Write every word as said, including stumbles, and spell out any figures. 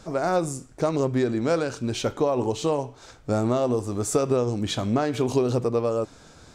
ואז קם רבי אלימלך, נשקו על ראשו, ואמר לו, זה בסדר, משמיים שלחו לך את הדבר הזה.